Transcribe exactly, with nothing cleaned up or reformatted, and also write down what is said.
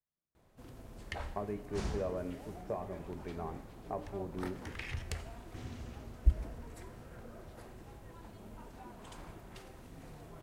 அதை கேட்டு அவன் உற்சாகம் குன்றினான். அப்போது